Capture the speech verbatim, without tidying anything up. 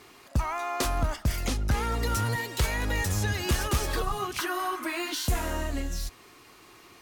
Oh, and I'm gonna give it to you. Gold jewelry shining.